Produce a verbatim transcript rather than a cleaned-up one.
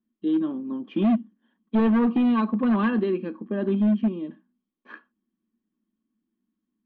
ele não, não tinha. E ele falou que a culpa não era dele, que a culpa era do engenheiro.